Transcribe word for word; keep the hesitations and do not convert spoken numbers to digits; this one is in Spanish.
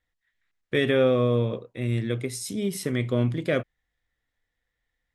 Pero eh, lo que sí se me complica